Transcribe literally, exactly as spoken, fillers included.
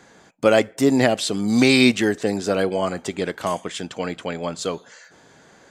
but I didn't have some major things that I wanted to get accomplished in twenty twenty-one. So